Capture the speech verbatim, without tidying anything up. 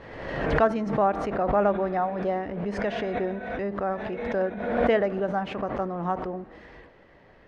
Kazinc Barcika, Galagonya, ugye egy büszkeségünk, ők, akiktől tényleg igazán sokat tanulhatunk.